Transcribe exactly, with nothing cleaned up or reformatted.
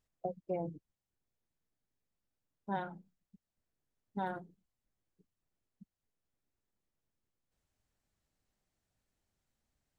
Okay. हाँ हाँ।